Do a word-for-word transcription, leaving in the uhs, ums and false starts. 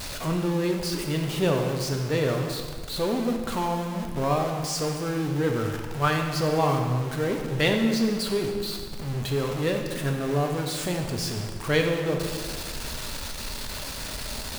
undulates in hills and dales, so the calm, broad, silvery river winds along, great bends and sweeps, until it and the lover's fantasy, cradled up